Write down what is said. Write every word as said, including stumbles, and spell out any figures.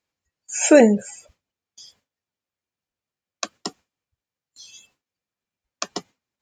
fünf